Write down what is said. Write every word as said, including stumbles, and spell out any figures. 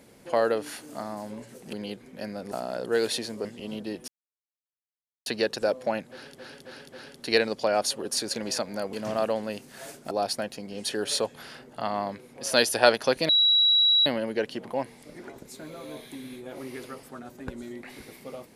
part of um, we need in the uh, regular season, but you need to to get to that point, to get into the playoffs, where it's, it's going to be something that we know not only the last nineteen games here. So um, it's nice to have it clicking, and we got to keep it going. Are you concerned though that, the, that when you guys were up four nothing, you maybe took the foot off